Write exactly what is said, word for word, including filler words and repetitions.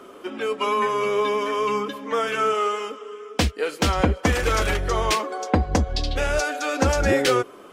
Любовь моя, я знаю, ты далеко.